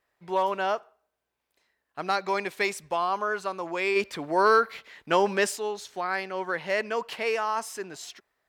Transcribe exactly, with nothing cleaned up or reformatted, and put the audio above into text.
blown up. I'm not going to face bombers on the way to work. No missiles flying overhead. No chaos in the street.